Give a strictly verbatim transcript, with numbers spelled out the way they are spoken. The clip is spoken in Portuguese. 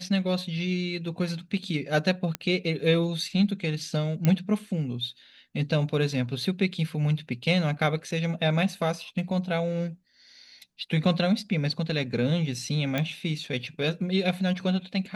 esse negócio de, do coisa do Pequi, até porque eu, eu sinto que eles são muito profundos. Então, por exemplo, se o Pequi for muito pequeno, acaba que seja, é mais fácil de tu encontrar um, de tu encontrar um espinho, mas quando ele é grande, assim, é mais difícil. É tipo, é- e, afinal de contas, tu tem que